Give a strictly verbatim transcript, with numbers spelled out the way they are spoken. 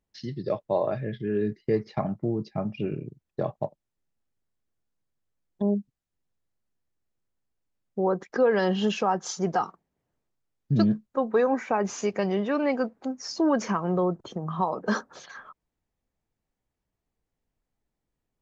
漆比较好啊，还是贴墙布、墙纸比较好？嗯，我个人是刷漆的，就嗯，都不用刷漆，感觉就那个素墙都挺好的。